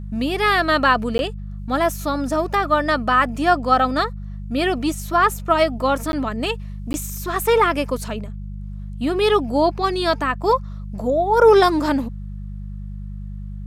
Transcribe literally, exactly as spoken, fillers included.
मेरा आमाबाबुले मलाई सम्झौता गर्न बाध्य गराउन मेरो विश्वास प्रयोग गर्छन् भन्ने विश्वासै लागेको छैन। यो मेरो गोपनीयताको घोर उल्लङ्घन हो।